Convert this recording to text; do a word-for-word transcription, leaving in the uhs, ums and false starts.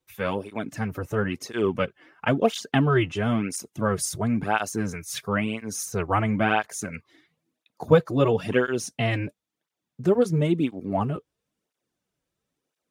Phil. He went ten for thirty-two, but I watched Emory Jones throw swing passes and screens to running backs and quick little hitters, and there was maybe one